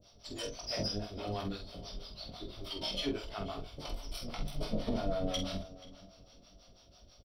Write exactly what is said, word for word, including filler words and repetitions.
No one should have come up. Um,